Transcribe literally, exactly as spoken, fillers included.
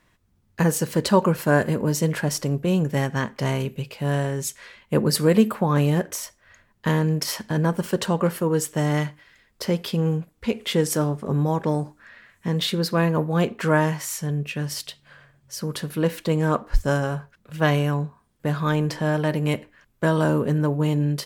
As a photographer, it was interesting being there that day because it was really quiet and another photographer was there taking pictures of a model, and she was wearing a white dress and just sort of lifting up the veil behind her, letting it bellow in the wind.